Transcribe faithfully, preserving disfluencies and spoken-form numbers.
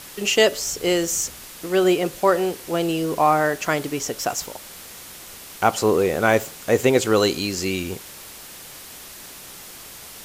Relationships is really important when you are trying to be successful. Absolutely, and I th- I think it's really easy